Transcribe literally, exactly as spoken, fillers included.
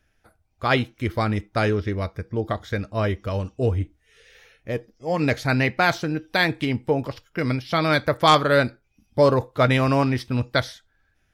kaikki fanit tajusivat, että Lukaksen aika on ohi. Et onneksi hän ei päässyt nyt tämän kimppuun, koska kyllä mä nyt sanoin, että Favren porukka niin on onnistunut tässä